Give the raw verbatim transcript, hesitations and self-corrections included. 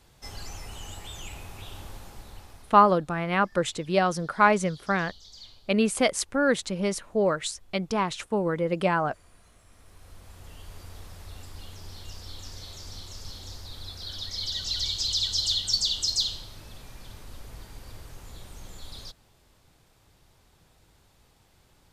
followed by an outburst of yells and cries in front, and he set spurs to his horse and dashed forward at a gallop.